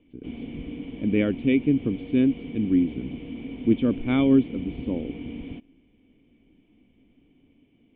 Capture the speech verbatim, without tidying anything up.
and they are taken from sense and reason, which are powers of the soul.